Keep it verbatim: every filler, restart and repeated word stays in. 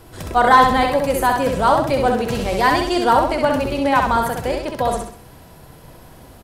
और राजनयिकों के साथ ही राउंड टेबल मीटिंग है, यानी कि राउंड टेबल मीटिंग में आप मान सकते हैं कि पॉजिटिव